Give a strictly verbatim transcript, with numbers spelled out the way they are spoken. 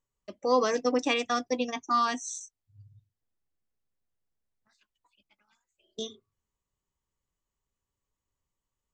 Kepo, baru tuh aku cari tahu tuh di medsos. Gitu doang sih.